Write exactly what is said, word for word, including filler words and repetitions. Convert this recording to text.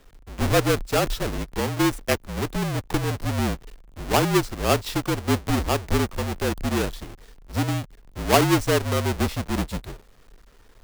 দু হাজার চার সালে কংগ্রেস এক নতুন মুখ্যমন্ত্রী নিয়ে ওয়াই এস রাজশেখর রেড্ডির হাত ধরে ক্ষমতায় ফিরে আসে, যিনি ওয়াই এস আর নামে বেশি পরিচিত।